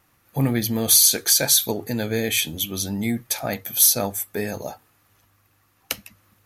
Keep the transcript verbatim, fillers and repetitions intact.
One of his most successful innovations was a new type of self-bailer.